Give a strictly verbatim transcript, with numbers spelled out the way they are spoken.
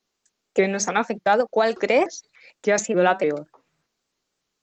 que nos han afectado, ¿cuál crees que ha sido la peor?